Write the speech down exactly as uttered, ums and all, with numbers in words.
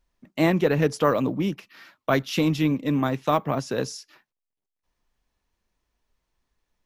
and get a head start on the week by changing in my thought process